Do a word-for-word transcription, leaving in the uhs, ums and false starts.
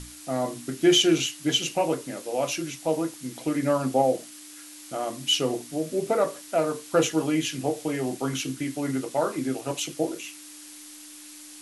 Um, but this is this is public now. The lawsuit is public, including our involvement. Um, so we'll, we'll put up our press release, and hopefully it will bring some people into the party that'll help support us.